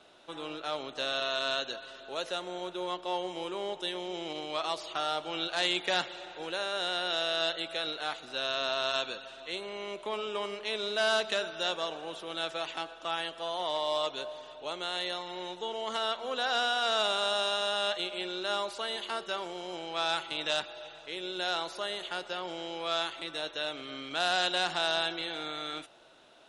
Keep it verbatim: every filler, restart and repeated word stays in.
الأوتاد وثمود وقوم لوط وأصحاب الأيكة أولئك الأحزاب إن كل إلا كذب الرسل فحق عقاب وما ينظر هؤلاء إلا صيحة واحدة إلا صيحة واحدة ما لها من